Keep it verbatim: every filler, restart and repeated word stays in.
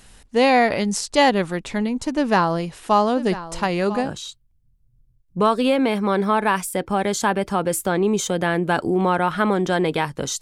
There, instead of returning to the valley, follow the Tioga. باقی مهمان‌ها رهسپار شب تابستانی می‌شدند و او ما را همانجا نگه داشت.